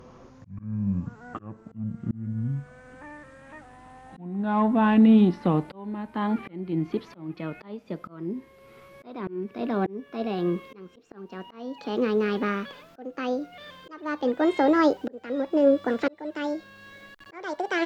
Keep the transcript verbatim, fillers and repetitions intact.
กับอื่นๆหุ่นเงาว่านี่สอโตมาตั้งแผ่นดินสิบสองเจ้าไต้เสียก่อนไต้ดำไต้หลอนไต้แดงหนังสิบสองเจ้าไต้แค่ง่ายง่ายบาคนไต้นับว่าเป็นก้นโซน้อยบุญตำหมดหนึ่งก่อนคันก้นไต้แล้วใดตื้อตา